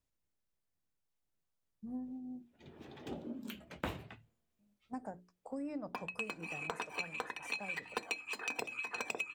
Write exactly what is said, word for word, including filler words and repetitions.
うん。なんかこういうの得意みたいなやつとかあるんですか、スタイルとか。